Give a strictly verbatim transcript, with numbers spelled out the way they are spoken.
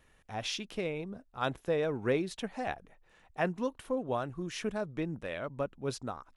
As she came, Anthea raised her head, and looked for one who should have been there but was not.